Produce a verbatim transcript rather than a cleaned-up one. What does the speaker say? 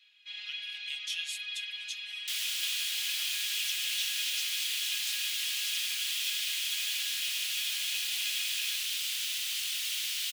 It just took me to a whole